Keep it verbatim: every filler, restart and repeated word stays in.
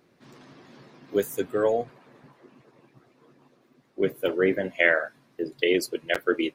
With the girl with the raven hair, his days would never be the